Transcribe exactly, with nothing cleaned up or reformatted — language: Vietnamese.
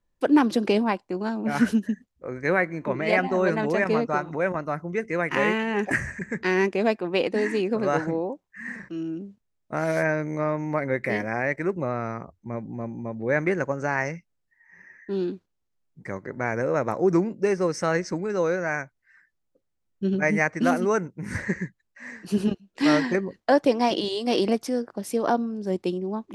Vẫn nằm trong kế hoạch đúng không? À, kế hoạch của mẹ Nghĩa em là thôi, vẫn còn nằm bố trong em kế hoàn hoạch toàn của... bố em hoàn toàn không biết kế hoạch đấy. À, à kế hoạch của mẹ thôi gì, không phải của Vâng. bố. Ừ. À, mọi người kể Thế. là cái lúc mà mà mà mà bố em biết là con trai ấy, Ừ. kiểu cái bà đỡ bà bảo ôi đúng đây rồi, sờ thấy súng ấy rồi là về nhà thịt lợn luôn. Và thế Ơ thế ngày ý ngày ý là chưa có siêu âm giới tính đúng không?